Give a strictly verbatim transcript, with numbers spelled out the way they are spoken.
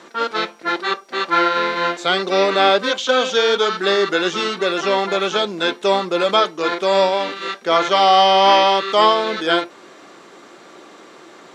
Cinq gros navires chargés de blé, Belgique, Belgion, Belgenetton, Belmargoton, car j'entends bien